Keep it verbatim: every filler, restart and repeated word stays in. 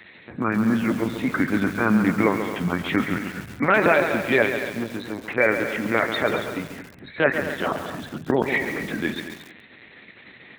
My miserable secret is a family lost to my children. Might I suggest, Missus Sinclair, that you now tell us the circumstances that brought you into this